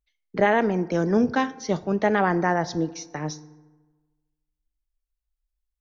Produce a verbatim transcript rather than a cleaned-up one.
Raramente o nunca se juntan a bandadas mixtas.